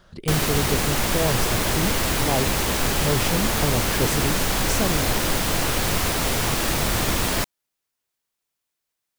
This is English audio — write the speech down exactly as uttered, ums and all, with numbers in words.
into the different forms of heat, light, motion, electricity, et cetera.